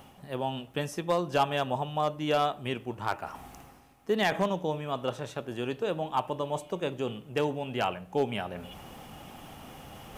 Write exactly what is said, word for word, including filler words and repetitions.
এবং প্রিন্সিপাল জামিয়া মোহাম্মদিয়া মিরপুর ঢাকা। তিনি এখনও কওমি মাদ্রাসার সাথে জড়িত এবং আপাতমস্তক একজন দেওবন্দি আলেম, কওমি আলেম।